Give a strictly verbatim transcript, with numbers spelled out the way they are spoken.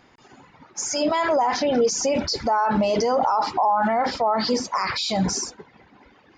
Seaman Laffy received the Medal of Honor for his actions.